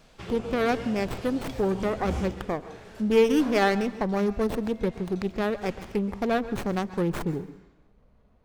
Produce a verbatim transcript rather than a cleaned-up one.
উত্তৰত নেচকেম স্পৰ্টৰ অধ্যক্ষ বেৰী হেয়াৰ্নে সময়োপযোগী প্ৰতিযোগিতাৰ এক শৃংখলাৰ সূচনা কৰিছিল।